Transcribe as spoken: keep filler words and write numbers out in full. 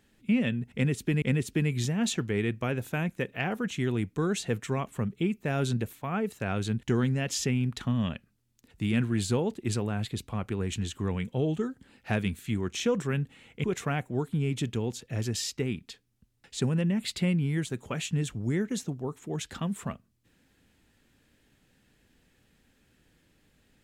in, and it's been and it's been exacerbated by the fact that average yearly births have dropped from eight thousand to five thousand during that same time. The end result is Alaska's population is growing older, having fewer children, and to attract working-age adults as a state. So in the next ten years, the question is, where does the workforce come from?